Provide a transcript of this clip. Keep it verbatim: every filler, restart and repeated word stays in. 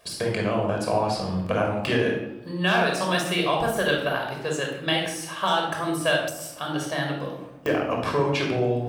thinking, oh, that's awesome, but I don't get it. No, it's almost the opposite of that, because it makes hard concepts understandable. Yeah, approachable,